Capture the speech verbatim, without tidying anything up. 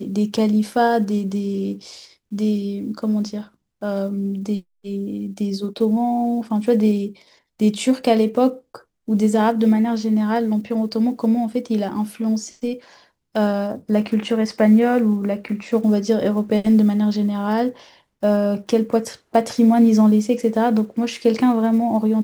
des califats, des, des, des comment dire, euh, des, des, des Ottomans, enfin, tu vois, des, des Turcs à l'époque, ou des Arabes de manière générale, l'Empire ottoman, comment en fait il a influencé euh, la culture espagnole ou la culture, on va dire, européenne de manière générale, euh, quel pat- patrimoine ils ont laissé, et cetera. Donc moi, je suis quelqu'un vraiment orienté